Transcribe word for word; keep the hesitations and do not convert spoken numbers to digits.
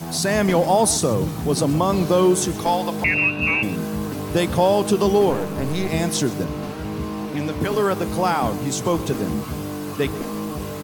Samuel also was among those who called upon him. They called to the Lord, and he answered them. In the pillar of the cloud he spoke to them. They